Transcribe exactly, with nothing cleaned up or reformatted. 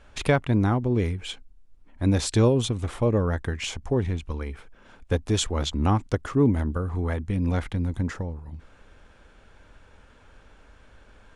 The captain now believes, and the stills of the photo records support his belief, that this was not the crew member who had been left in the control room.